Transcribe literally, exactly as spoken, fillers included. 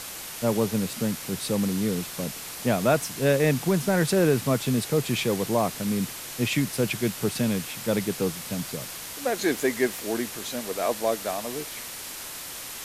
that wasn't a strength for so many years. But yeah, that's uh, and Quinn Snyder said as much in his coach's show with Locke. I mean, they shoot such a good percentage. You got to get those attempts up. Imagine if they get forty percent without Bogdanovich.